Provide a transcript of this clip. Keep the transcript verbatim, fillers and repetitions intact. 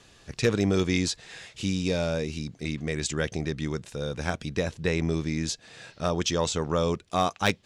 Activity movies. He uh, he he made his directing debut with uh, the Happy Death Day movies, uh, which he also wrote. Uh, I